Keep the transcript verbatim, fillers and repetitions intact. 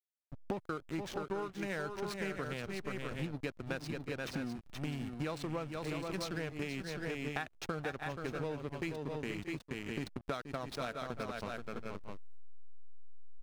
Booker extraordinaire Tris Abraham. He will get the message. He will get to me. He also runs an Instagram page at Turned Out a Punk, as well as a Facebook page, facebook dot com slash Turned Out a Punk.